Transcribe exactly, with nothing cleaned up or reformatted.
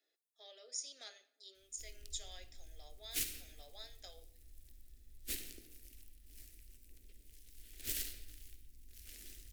何老師問現正在銅鑼灣銅鑼灣道。